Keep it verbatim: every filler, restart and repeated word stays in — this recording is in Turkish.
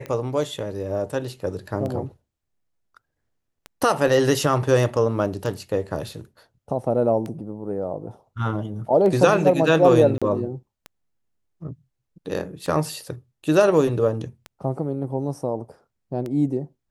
yapalım, boş ver ya. Talisca'dır kankam. Tamam. Taferel'de şampiyon yapalım bence Talisca'ya karşılık. Taferel aldı gibi buraya abi. Aynen. Alex Güzel de Sandler güzel bir maçlar oyundu gelmedi valla. ya. Ya, şans işte. Güzel bir oyundu bence. Kankam eline koluna sağlık. Yani iyiydi.